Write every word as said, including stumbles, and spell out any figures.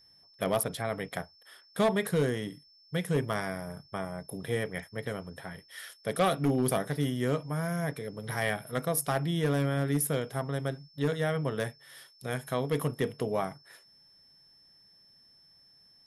แต่ว่าสัญชาติอเมริกันก็ไม่เคยไม่เคยมามากรุงเทพไงไม่เคยมาเมืองไทยแต่ก็ดูสารคดีเยอะมากเกี่ยวกับเมืองไทยอ่ะแล้วก็สต u ดี้อะไรมารีเสิร์ชทำอะไรมาเยอะแยะไปหมดเลยนะเขาก็เป็นคนเตรียมตัว